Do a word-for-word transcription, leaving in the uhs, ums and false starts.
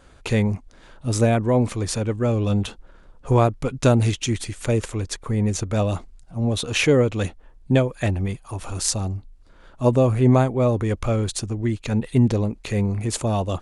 king, as they had wrongfully said of Roland, who had but done his duty faithfully to Queen Isabella, and was assuredly no enemy of her son, although he might well be opposed to the weak and indolent king, his father,